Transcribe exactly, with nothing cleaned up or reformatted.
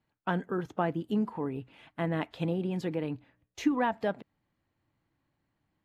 unearthed by the inquiry, and that Canadians are getting too wrapped up